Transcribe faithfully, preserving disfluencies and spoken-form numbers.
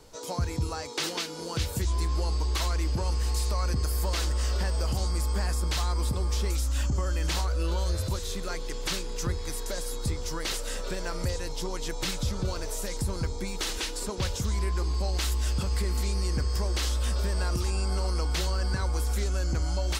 Party like one, one fifty-one Bacardi rum started the fun. Had the homies passing bottles, no chase, burning heart and lungs, but she liked it pink, drinking specialty drinks. Then I met a Georgia peach who wanted sex on the beach, so I treated them both, a convenient approach. Then I leaned on the one I was feeling the most.